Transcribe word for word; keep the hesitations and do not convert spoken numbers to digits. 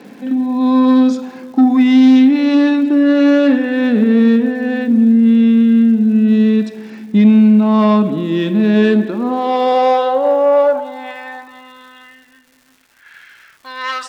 Tous qui venit in nomine Domini.